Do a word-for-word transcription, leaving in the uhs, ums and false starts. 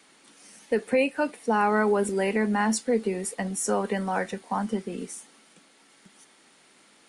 The pre-cooked flour was later mass-produced and sold in larger quantities.